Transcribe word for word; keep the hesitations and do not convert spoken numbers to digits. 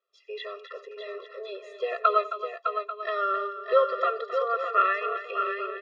zvířátka, ty ne úplně jistě, ale, ale uh, bylo to tam docela fajn.